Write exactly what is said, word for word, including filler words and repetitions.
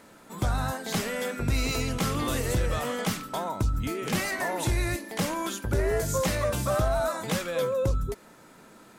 Vážně milujem, uh, yeah, nevím uh. žít už bez teba. Nevím.